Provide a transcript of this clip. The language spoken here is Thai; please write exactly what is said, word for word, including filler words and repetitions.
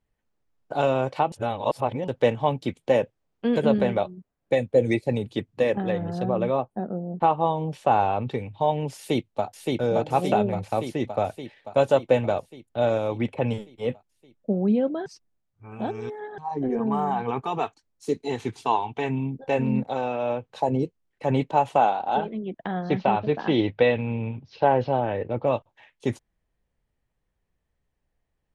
เอ่อทับหลังออฟฟิศก็จะเป็นห้อง Gifted อืก็จะเป็นแบบมเป็นเป็นวิทย์คณิต Gifted ๆอาอะไรอย่างงี้ใช่เปล่าแล้วก็เออถ้าห้องสามถึงห้องสิบอะๆเออทับโอ้โฮสามถึงทับสิบอะก็จะเป็นแบบเอ่อวิทย์คณิต โอ้โฮเยอะมากเออาอใช่เอเยอะมากแล้วอก็แบบสิบเอ็ดสิบสองเป็นเป็นอืมเอ่อคณิตคณิตภาษาคณิตอังกฤษอาสิบสามสิบคณิตภาษาสี่เป็นใช่ๆแล้วก็สิบ